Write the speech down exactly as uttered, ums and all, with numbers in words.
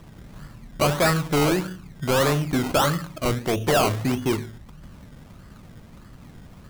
Welcome to Rolling to Sounds of Popeye Seafood.